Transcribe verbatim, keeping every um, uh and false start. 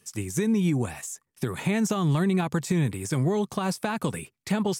in the U S Through hands-on learning opportunities and world-class faculty, Temple's